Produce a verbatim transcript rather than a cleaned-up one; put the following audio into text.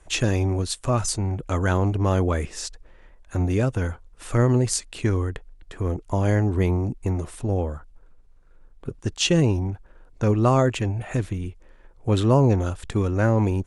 chain was fastened around my waist, and the other firmly secured to an iron ring in the floor. But the chain, though large and heavy, was long enough to allow me